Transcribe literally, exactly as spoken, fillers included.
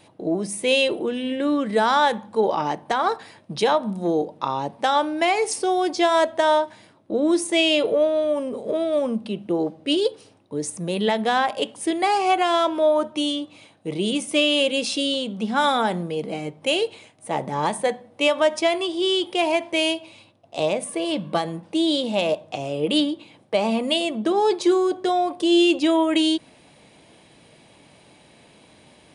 उसे उल्लू रात को आता, जब वो आता मैं सो जाता। उसे ऊन ऊन की टोपी, उसमें लगा एक सुनहरा मोती। ऋषि ऋषि ध्यान में रहते, सदा सत्य वचन ही कहते। ऐसे बनती है एड़ी, पहने दो जूतों की जोड़ी।